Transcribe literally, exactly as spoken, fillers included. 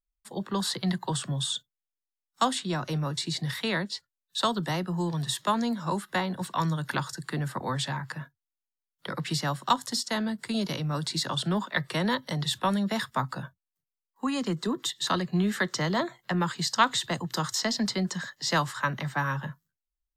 oplossen in de kosmos. Als je jouw emoties negeert, zal de bijbehorende spanning hoofdpijn of andere klachten kunnen veroorzaken. Door op jezelf af te stemmen kun je de emoties alsnog erkennen en de spanning wegpakken. Hoe je dit doet, zal ik nu vertellen en mag je straks bij opdracht zesentwintig zelf gaan ervaren.